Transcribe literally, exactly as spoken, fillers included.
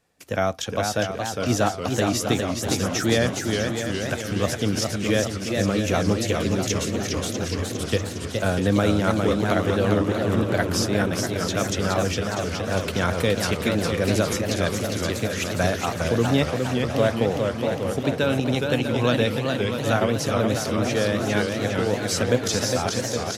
která třeba se i za ateisty vyznačuje, tak vlastně myslím, že nemají žádnou církevní příslušnost, prostě nemají nějakou pravidelnou praxi a nechtějí třeba přináležet k nějaké církevní organizaci, třeba církev štve a podobně. To jako pochopitelný v některých ohledech, zároveň si ale myslím, že nějaký jako sebepřesah